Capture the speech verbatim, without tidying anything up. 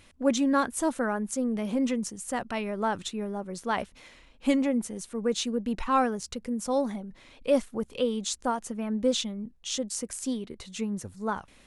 Would you not suffer on seeing the hindrances set by your love to your lover's life, hindrances for which you would be powerless to console him, if with age thoughts of ambition should succeed to dreams of love?